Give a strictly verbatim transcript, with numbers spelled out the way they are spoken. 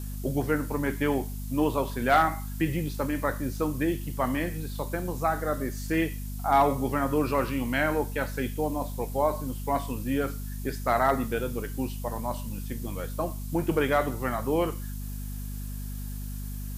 O governo prometeu nos auxiliar, pedimos também para aquisição de equipamentos e só temos a agradecer ao governador Jorginho Melo, que aceitou a nossa proposta e nos próximos dias estará liberando recursos para o nosso município de Andrés. Então, muito obrigado, governador.